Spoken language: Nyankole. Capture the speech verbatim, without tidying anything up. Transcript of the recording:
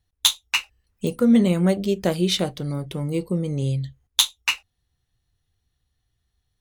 ikumi n'emwe giita ahaishatu nootunga ikumi niina.